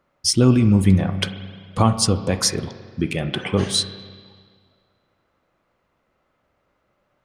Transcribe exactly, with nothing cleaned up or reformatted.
Slowly moving out, parts of Bexhill began to close.